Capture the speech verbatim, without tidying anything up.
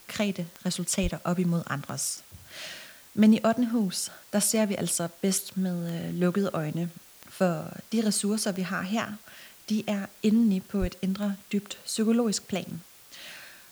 konkrete resultater op imod andres. Men i ottende hus, der ser vi altså bedst med øh, lukkede øjne, for de ressourcer, vi har her, de er indeni på et indre, dybt psykologisk plan.